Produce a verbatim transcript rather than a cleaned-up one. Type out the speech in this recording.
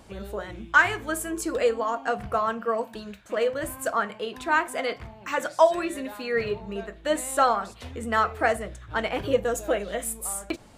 and Flynn. I have listened to a lot of Gone Girl themed playlists on eight tracks, and it has always infuriated me that this song is not present on any of those playlists.